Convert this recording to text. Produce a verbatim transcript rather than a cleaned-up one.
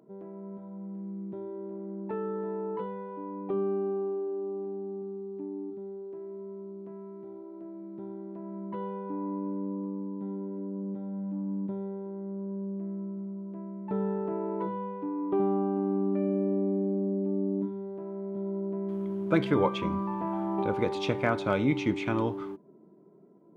Thank you for watching. Don't forget to check out our YouTube channel